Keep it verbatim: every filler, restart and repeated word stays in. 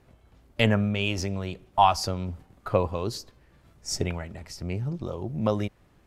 an amazingly awesome co-host sitting right next to me. Hello, Melina.